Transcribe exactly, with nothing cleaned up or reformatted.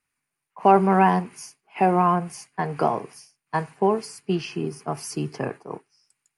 Cormorants, herons and gulls, and four species of sea turtles.